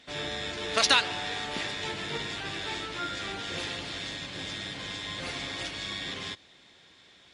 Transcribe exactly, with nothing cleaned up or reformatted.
Verstanden.